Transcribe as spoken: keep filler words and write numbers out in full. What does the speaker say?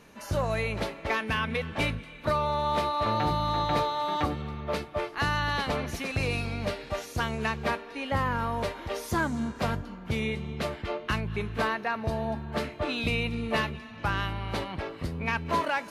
Soy Kanamit Gig Pro, ang siling sang nakatilaw, sampat gid ang timplada mo, linagpang nga turag